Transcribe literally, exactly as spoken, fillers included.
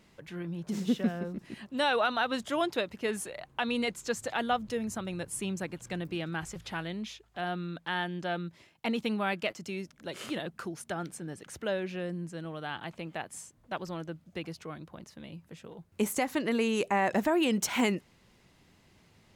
what drew me to the show. No, um, I was drawn to it because, I mean, it's just, I love doing something that seems like it's going to be a massive challenge. Um, and um, anything where I get to do, like, you know, cool stunts and there's explosions and all of that, I think that's that was one of the biggest drawing points for me, for sure. It's definitely uh, a very intense